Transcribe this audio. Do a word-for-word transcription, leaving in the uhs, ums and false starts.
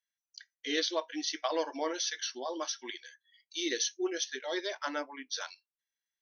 És la principal hormona sexual masculina i és un esteroide anabolitzant.